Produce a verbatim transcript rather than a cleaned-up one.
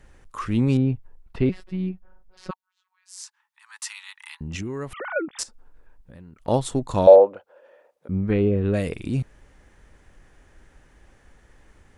creamy, tasty, Summer Swiss imitated injera fruit, and also called Baileys.